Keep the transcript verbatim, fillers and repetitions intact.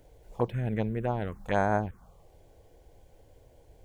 เขาแทนกันไม่ได้หรอกแก